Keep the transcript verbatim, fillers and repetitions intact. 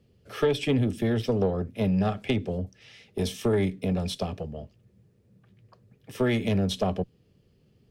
A Christian who fears the Lord and not people is free and unstoppable. Free and unstoppable.